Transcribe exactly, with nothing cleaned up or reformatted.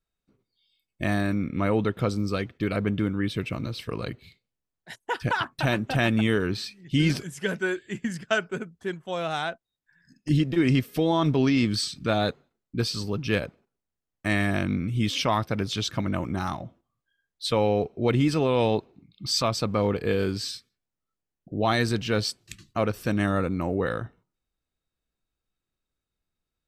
And my older cousin's like, dude, I've been doing research on this for like ten, ten years. He's he's got the he's got the tinfoil hat. He dude, he full on believes that this is legit, and he's shocked that it's just coming out now. So what he's a little sus about is, why is it just out of thin air, out of nowhere?